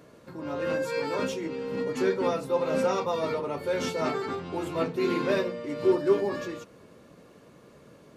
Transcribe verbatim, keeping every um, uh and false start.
Na Limenskoj noći očekuje vas dobra zabava, dobra fešta uz Martini Ben i Kud Ljubunčić.